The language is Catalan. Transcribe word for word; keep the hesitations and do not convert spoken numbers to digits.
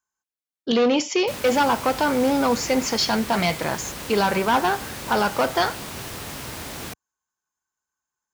L'inici és a la cota mil nou-cents seixanta metres i l'arribada a la cota